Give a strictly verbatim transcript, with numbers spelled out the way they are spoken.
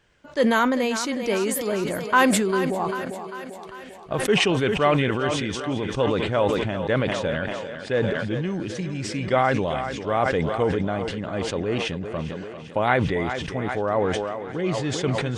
The nomination days later. I'm Julie Walker. Officials at Brown University School of Public Health Pandemic Center said the new C D C guidelines dropping COVID nineteen isolation from five days to twenty-four hours raises some concerns.